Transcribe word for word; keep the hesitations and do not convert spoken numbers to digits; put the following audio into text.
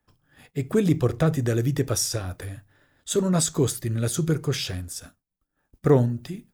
e quelli portati dalle vite passate sono nascosti nella supercoscienza, pronti